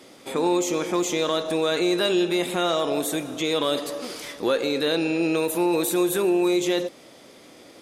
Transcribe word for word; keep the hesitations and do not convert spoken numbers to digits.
حوش حشرت وإذا البحار سجرت وإذا النفوس زوجت